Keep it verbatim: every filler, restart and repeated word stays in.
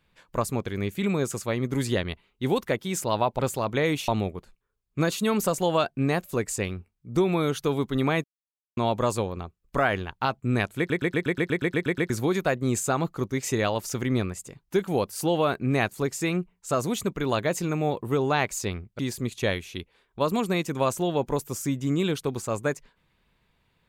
просмотренные фильмы со своими друзьями. И вот какие слова расслабляющие помогут. Начнем со слова Netflixing. Думаю, что вы понимаете, но образованно. Правильно, от Netflix производит одни из самых крутых сериалов современности. Так вот, слово Netflixing созвучно прилагательному relaxing и смягчающий. Возможно, эти два слова просто соединили, чтобы создать